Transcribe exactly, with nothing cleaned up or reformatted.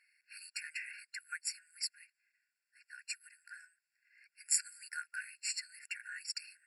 Annie turned her head towards him, whispered, "I thought you wouldn't come," and slowly got courage to lift her eyes to him.